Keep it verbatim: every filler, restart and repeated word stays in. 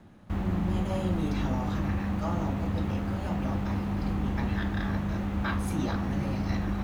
อืม ไม่ได้มีทะเลาะขนาดนั้น ก็เราก็เป็นเด็ก ก็หยอก ๆ กัน ไม่ได้มีปัญหาแบบปากเสียง อะไรอย่างงั้นน่ะค่ะ